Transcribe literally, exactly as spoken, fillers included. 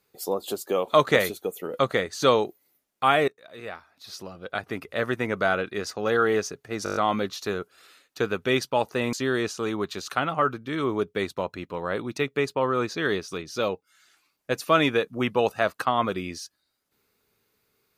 So let's just go. Okay. Let's just go through it. Okay. So I, yeah, just love it. I think everything about it is hilarious. It pays homage to, to the baseball thing seriously, which is kind of hard to do with baseball people, right? We take baseball really seriously. So it's funny that we both have comedies